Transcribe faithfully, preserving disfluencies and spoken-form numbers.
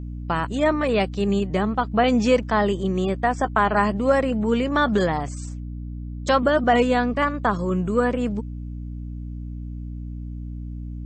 Pak, ia meyakini dampak banjir kali ini tak separah dua ribu lima belas. Coba bayangkan tahun dua ribu